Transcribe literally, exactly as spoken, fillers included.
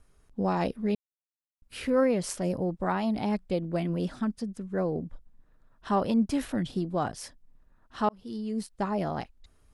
Why, re curiously O'Brien acted when we hunted the robe. How indifferent he was. How he used dialect.